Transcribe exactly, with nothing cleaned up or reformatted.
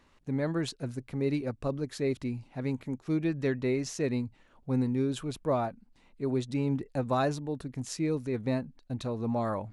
The members of the Committee of Public Safety, having concluded their day's sitting when the news was brought, it was deemed advisable to conceal the event until the morrow.